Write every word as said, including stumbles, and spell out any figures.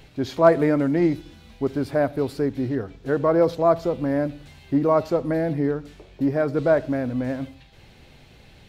just slightly underneath with this half-fill safety here. Everybody else locks up man. He locks up man here. He has the back man to man.